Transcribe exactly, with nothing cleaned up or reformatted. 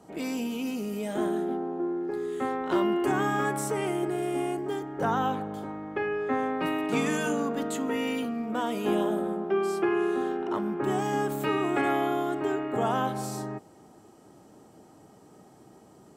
I'm dancing in the dark with you between my arms. I'm barefoot on the grass.